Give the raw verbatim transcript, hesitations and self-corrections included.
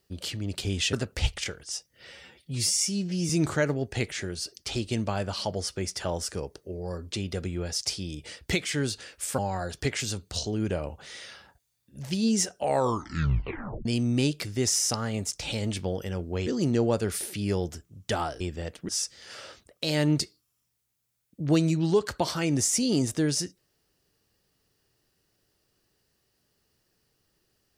communication. The pictures. You see these incredible pictures taken by the Hubble Space Telescope or J W S T, pictures from Mars, pictures of Pluto. These are, they make this science tangible in a way really no other field does. That, and when you look behind the scenes, there's